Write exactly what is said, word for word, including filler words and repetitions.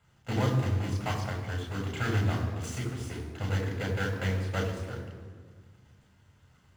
The one thing these prospectors were determined on was secrecy till they could get their claims registered.